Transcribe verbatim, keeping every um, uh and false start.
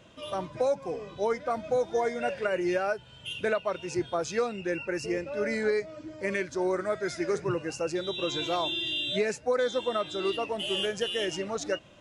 Tampoco, hoy tampoco hay una claridad de la participación del presidente Uribe en el soborno a testigos por lo que está siendo procesado. Y es por eso con absoluta contundencia que decimos que